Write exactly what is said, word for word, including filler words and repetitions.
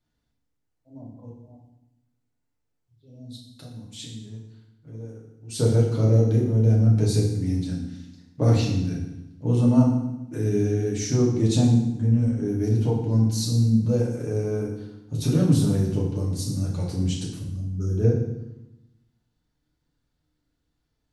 Tamam, o zaman, o zaman tamam, şimdi öyle bu sefer kararlıyım, öyle hemen pes etmeyeceğim. Bak şimdi, o zaman eee, şu geçen günü e, veli toplantısında, eee, hatırlıyor musun, veli toplantısına katılmıştık falan böyle.